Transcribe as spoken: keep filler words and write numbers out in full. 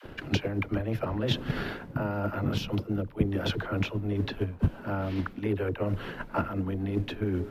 concern to many families, uh, and it's something that we as a council need to um, lead out on, and we need to